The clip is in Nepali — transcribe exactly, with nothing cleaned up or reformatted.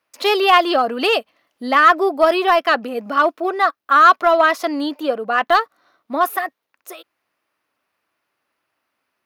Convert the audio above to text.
अस्ट्रेलियालीहरूले लागु गरिरहेका भेदभावपूर्ण आप्रवासन नीतिहरूबाट म साँच्चै